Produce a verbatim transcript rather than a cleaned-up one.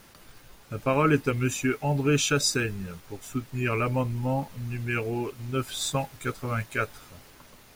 La parole est à Monsieur André Chassaigne, pour soutenir l'amendement numéro neuf cent quatre-vingt-quatre.